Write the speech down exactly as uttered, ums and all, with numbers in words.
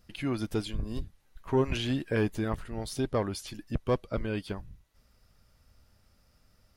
Vécu aux États-Unis, Kwon Ji a été influencé par le style hip-hop américain.